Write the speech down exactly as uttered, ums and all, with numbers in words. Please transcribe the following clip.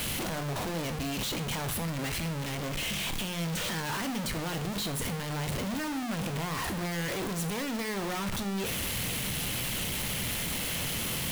uh, La Jolla Beach in California, my family and I did. And uh, I've been to a lot of beaches in my life, but never one like that, where it was very, very rocky.